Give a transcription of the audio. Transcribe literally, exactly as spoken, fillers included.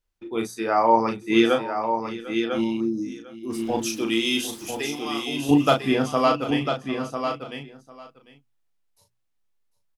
Conhecer a orla inteira, a orla inteira e os pontos turísticos. Tem uma, o mundo da criança lá também, da criança lá também.